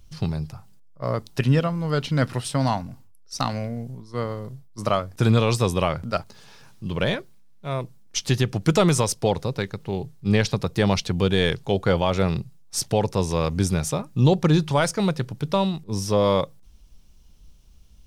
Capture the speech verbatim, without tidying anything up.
в момента? А, тренирам, но вече не професионално. Само за здраве. Тренираш за здраве? Да. Добре. А, ще те попитаме за спорта, тъй като днешната тема ще бъде колко е важен спорта за бизнеса. Но преди това искам да те попитам за